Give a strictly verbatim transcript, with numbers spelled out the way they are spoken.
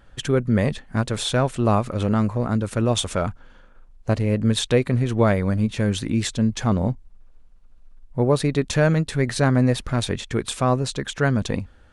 to admit, out of self-love as an uncle and a philosopher, that he had mistaken his way when he chose the eastern tunnel? Or was he determined to examine this passage to its farthest extremity?